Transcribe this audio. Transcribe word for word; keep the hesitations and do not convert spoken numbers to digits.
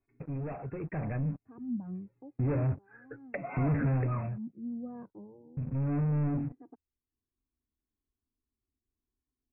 Iwa itu ikan kan? Kambang. Oh, iya. Iya. Iwa. Oh. Hmm.